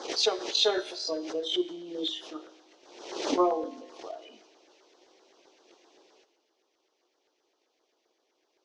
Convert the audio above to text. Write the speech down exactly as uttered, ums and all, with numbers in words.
surfacing that should be used for rolling the clay.